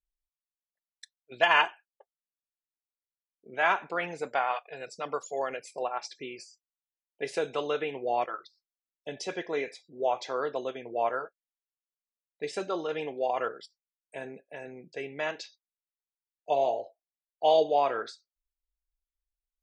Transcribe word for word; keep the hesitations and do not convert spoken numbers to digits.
that, that brings about, and it's number four, and it's the last piece. They said the living waters. And typically it's water, the living water. They said the living waters, and, and they meant all, all waters.